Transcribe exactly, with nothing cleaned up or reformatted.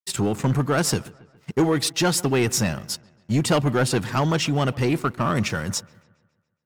tool from Progressive. It works just the way it sounds. You tell Progressive how much you want to pay for car insurance,